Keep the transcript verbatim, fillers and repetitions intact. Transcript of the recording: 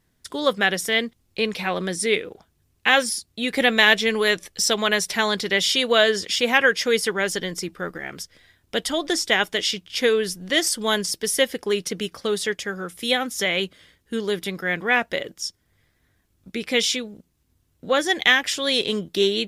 School of Medicine in Kalamazoo. As you can imagine with someone as talented as she was, she had her choice of residency programs, but told the staff that she chose this one specifically to be closer to her fiancé, who lived in Grand Rapids. Because she wasn't actually engaged